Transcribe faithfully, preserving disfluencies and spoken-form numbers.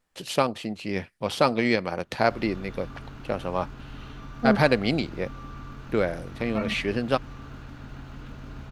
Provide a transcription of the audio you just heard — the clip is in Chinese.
上星期我上个月买了 tablet 那个叫什么 iPad mini，对，先用了学生账。